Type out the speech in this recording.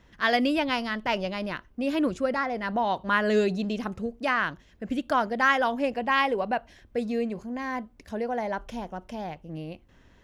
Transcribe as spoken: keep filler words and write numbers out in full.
อะไรนี่ยังไงงานแต่งยังไงเนี่ยนี่ให้หนูช่วยได้เลยนะบอกมาเลยยินดีทำทุกอย่างเป็นพิธีกรก็ได้ร้องเพลงก็ได้หรือว่าแบบไปยืนอยู่ข้างหน้าเขาเรียกว่าอะไรรับแขกรับแขกอย่างงี้